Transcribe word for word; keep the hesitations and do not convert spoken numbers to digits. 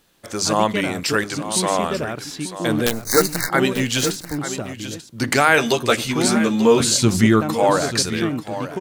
the zombie in Train to Busan, and then I mean, you just, I mean, you just, the guy looked like he was in the most severe car accident.